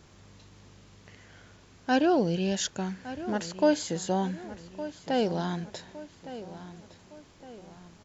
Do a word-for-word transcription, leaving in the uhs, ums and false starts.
орел и решка морской сезон таиланд